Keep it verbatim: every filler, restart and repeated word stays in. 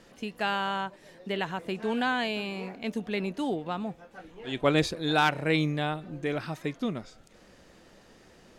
de las aceitunas en, en su plenitud, vamos. Oye, ¿cuál es la reina de las aceitunas?